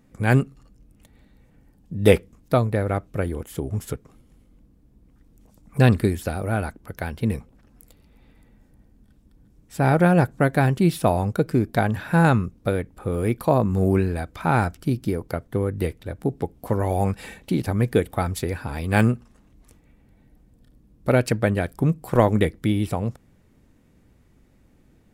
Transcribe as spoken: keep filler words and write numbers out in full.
นั้นเด็กต้องได้รับประโยชน์สูงสุดนั่นคือสาระหลักประการที่หนึ่งสาระหลักประการที่สองก็คือการห้ามเปิดเผยข้อมูลและภาพที่เกี่ยวกับตัวเด็กและผู้ปกครองที่ทำให้เกิดความเสียหายนั้นพระราชบัญญัติคุ้มครองเด็กปีสอง